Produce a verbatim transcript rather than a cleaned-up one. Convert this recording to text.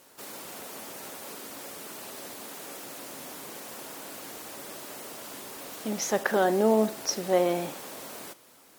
עם סקרנות